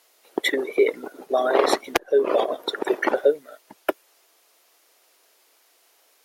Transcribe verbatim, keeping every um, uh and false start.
To him lies in Hobart, Oklahoma.